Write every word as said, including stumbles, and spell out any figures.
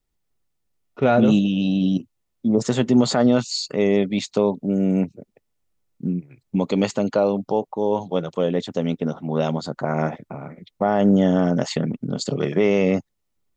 Claro. Y, y estos últimos años he visto mm, mm, como que me he estancado un poco, bueno, por el hecho también que nos mudamos acá a España, nació nuestro bebé.